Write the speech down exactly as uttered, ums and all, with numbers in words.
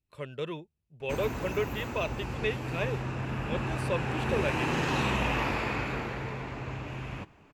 ଖଣ୍ଡରୁ ବଡ଼ ଖଣ୍ଡଟି ପାଟିକୁ ନେଇ ଖାଏ, ମୋତେ ସନ୍ତୁଷ୍ଟ ଲାଗେ।